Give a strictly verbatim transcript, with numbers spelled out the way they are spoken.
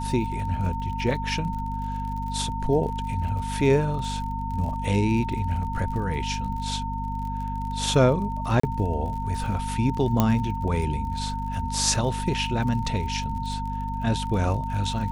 sympathy in her dejection, support in her fears, nor aid in her preparations. So I bore with her feeble-minded wailings and selfish lamentations, as well as I